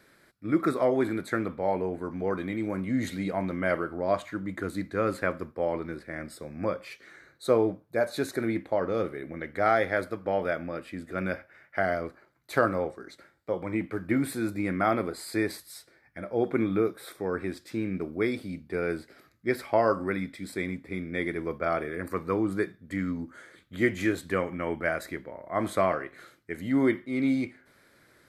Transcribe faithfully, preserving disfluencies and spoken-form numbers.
Luka's always going to turn the ball over more than anyone usually on the Maverick roster because he does have the ball in his hands so much. So that's just going to be part of it. When the guy has the ball that much, he's going to have turnovers. But when he produces the amount of assists and open looks for his team the way he does, it's hard really to say anything negative about it. And for those that do, you just don't know basketball. I'm sorry. If you in any